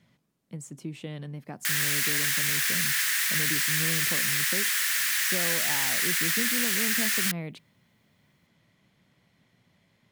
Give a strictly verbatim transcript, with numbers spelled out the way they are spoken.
institution, and they've got some really great information, and they do some really important research. So uh, if you're thinking that you're interested in higher education,